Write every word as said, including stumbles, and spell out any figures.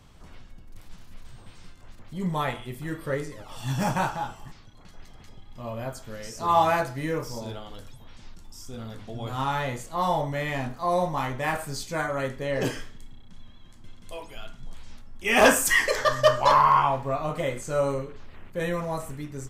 You might, if you're crazy. Oh, that's great. Sit oh, that's beautiful. Sit on it. Sit on it, boy. Nice. Oh, man. Oh, my. That's the strat right there. Oh, God. Yes! Wow, bro. Okay, so if anyone wants to beat this